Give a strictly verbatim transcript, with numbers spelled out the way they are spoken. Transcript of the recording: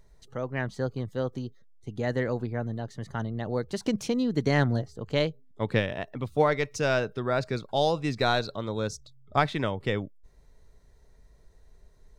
program Silky and Filthy together over here on the Nucks Misconduct Network. Just continue the damn list, okay? Okay. And before I get to uh, the rest, because all of these guys on the list, actually no, okay.